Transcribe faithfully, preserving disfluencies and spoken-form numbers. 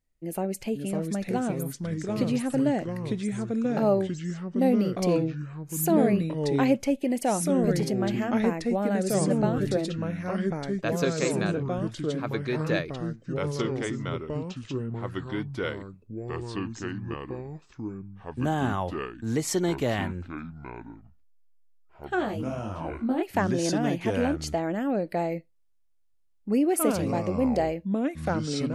as I was taking off my gloves. Could you have a look? Could you have a look? Oh, no need to. Sorry, I had taken it off and put it in my handbag while I was in the bathroom. That's okay, madam. Have a good day. That's okay, madam. Have a good day. That's okay, madam. Now, listen again. Hi, my family and I had lunch there an hour ago. We were sitting by the window. My family and